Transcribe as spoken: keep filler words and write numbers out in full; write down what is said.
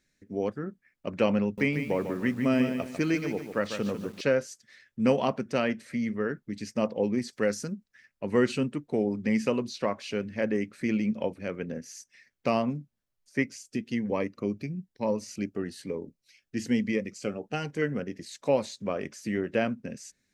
water, abdominal pain, borborygmi, a feeling of oppression of the chest, no appetite, fever, which is not always present, aversion to cold, nasal obstruction, headache, feeling of heaviness, tongue, thick, sticky, white coating, pulse, slippery, slow. This may be an external pattern when it is caused by exterior dampness.